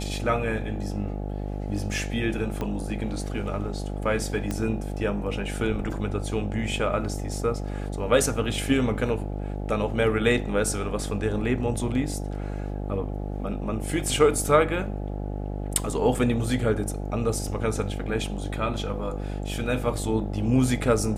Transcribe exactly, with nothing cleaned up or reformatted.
richtig lange in diesem, in diesem Spiel drin von Musikindustrie und alles. Du weißt, wer die sind, die haben wahrscheinlich Filme, Dokumentation, Bücher, alles dies, das. So, man weiß einfach richtig viel, man kann auch dann auch mehr relaten, weißt du, wenn du was von deren Leben und so liest. Aber man, man fühlt sich heutzutage, also auch wenn die Musik halt jetzt anders ist, man kann es halt nicht vergleichen musikalisch, aber ich finde einfach so, die Musiker sind